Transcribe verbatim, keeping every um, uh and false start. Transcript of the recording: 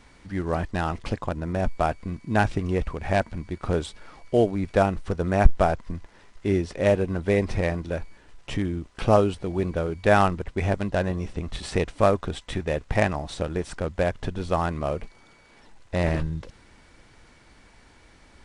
view right now and click on the map button, nothing yet would happen, because all we've done for the map button is add an event handler to close the window down, but we haven't done anything to set focus to that panel. So let's go back to design mode and